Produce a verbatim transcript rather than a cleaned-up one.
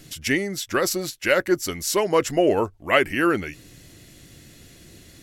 Jeans, dresses, jackets, and so much more right here in the